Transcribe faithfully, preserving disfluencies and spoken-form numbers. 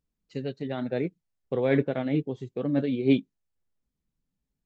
अच्छे से अच्छी जानकारी प्रोवाइड कराने की कोशिश करो। मैं तो यही